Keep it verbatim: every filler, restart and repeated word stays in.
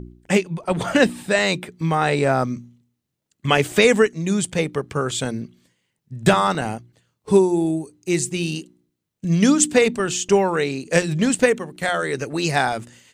Hey, I want to thank my um, my favorite newspaper person, Donna, who is the newspaper story, uh, newspaper carrier that we have